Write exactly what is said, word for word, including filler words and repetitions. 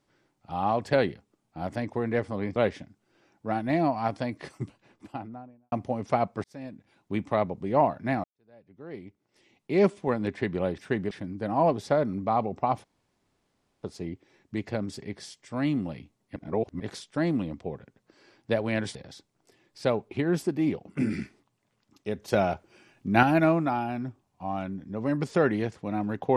I'll tell you, I think we're in definitely inflation. Right now, I think by ninety-nine point five percent, we probably are. Now, to that degree, if we're in the tribulation, tribulation, then all of a sudden, Bible prophecy becomes extremely, extremely important that we understand this. So here's the deal. It's uh, nine oh nine on November thirtieth when I'm recording.